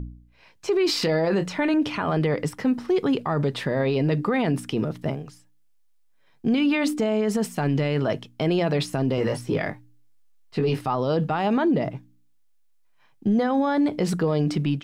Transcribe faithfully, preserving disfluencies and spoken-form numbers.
To be sure, the turning calendar is completely arbitrary in the grand scheme of things. New Year's Day is a Sunday like any other Sunday this year, to be followed by a Monday. No one is going to be